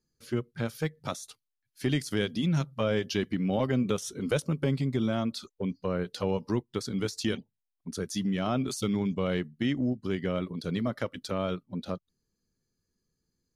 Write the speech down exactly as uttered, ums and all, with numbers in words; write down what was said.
für perfekt passt. Felix Verdin hat bei J P Morgan das Investmentbanking gelernt und bei Tower Brook das Investieren. Und seit sieben Jahren ist er nun bei B U Bregal Unternehmerkapital und hat